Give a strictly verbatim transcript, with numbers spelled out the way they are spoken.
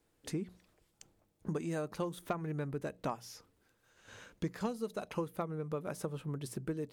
but you have a close family member that does. Because of that close family member that suffers from a disability,